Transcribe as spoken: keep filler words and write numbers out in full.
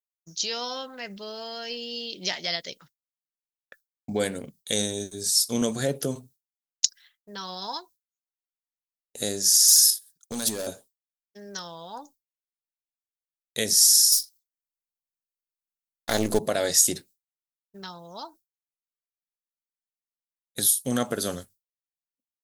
Yo me voy, ya, ya la tengo. Bueno, es un objeto, No, es una ciudad, no, es algo para vestir, no, es una persona,